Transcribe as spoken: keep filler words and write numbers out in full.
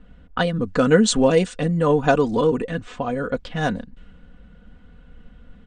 I am a gunner's wife and know how to load and fire a cannon.